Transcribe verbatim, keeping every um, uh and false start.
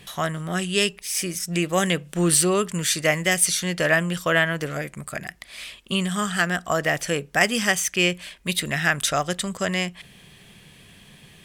خانوما یک چیز لیوان بزرگ نوشیدنی دستشونه دارن میخورن و درایو میکنن. اینها همه عادتهای بدی هست که میتونه هم چاقتون کنه